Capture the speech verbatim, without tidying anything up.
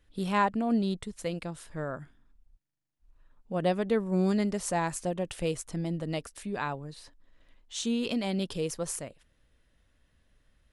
He had no need to think of her. Whatever the ruin and disaster that faced him in the next few hours, she in any case was safe.